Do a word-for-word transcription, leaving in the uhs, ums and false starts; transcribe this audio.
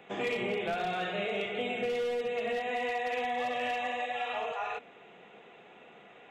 खिलाने की देर है।